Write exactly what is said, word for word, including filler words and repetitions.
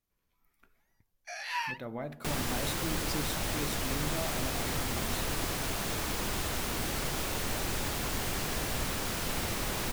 Mit der Whitecomb High School besuchte Linda eine eigene Klasse.